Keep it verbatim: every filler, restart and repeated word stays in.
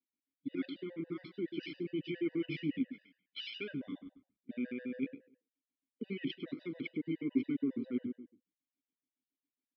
Jak to u nas to coś powiedzieli rodziny? Trzeba umieć pracować pomimo różnego rodzaju